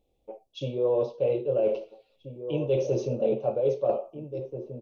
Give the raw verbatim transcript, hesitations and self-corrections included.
geospatial, like indexes in database, but indexes in